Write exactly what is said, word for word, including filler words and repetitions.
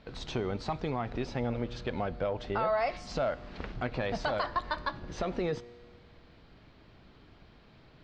It's two, and something like this, hang on, let me just get my belt here. All right. So, okay, so something is